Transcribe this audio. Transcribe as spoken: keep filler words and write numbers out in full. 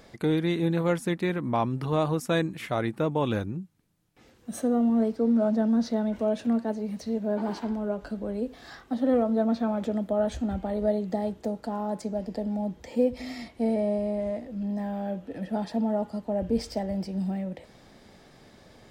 কৈরি ইউনিভার্সিটির মামধুয়া হোসেন সারিতা বলেন, আসসালামু আলাইকুম। রমজান মাসে আমি পড়াশোনার কাজের ক্ষেত্রে যেভাবে ভারসাম্য রক্ষা করি, আসলে রমজান মাসে আমার জন্য পড়াশোনা, পারিবারিক দায়িত্ব, কাজ, ইবাদতের মধ্যে ভারসাম্য রক্ষা করা বেশ চ্যালেঞ্জিং হয়ে ওঠে।